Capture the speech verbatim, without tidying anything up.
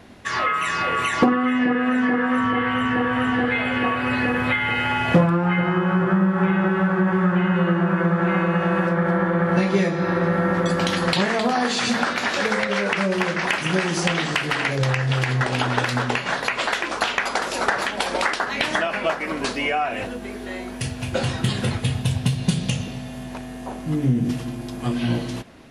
Thank you. We're in a rush. Not fucking the D I. Hmm. Okay.